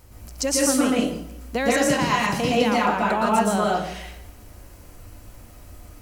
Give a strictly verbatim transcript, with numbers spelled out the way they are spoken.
Just, Just for me. me. There's, There's a path paved out by God's love.